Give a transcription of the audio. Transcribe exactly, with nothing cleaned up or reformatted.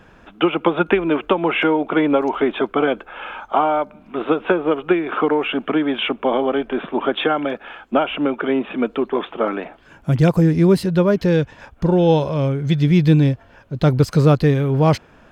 Дуже позитивний в тому, що Україна рухається вперед, а це завжди хороший привід, щоб поговорити з слухачами, нашими українцями тут в Австралії. Дякую. І ось давайте про відвідини, так би сказати, ваш